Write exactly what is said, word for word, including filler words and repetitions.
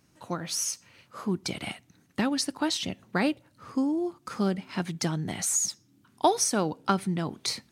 Of course, who did it? That was the question, right? Who could have done this? Also of note,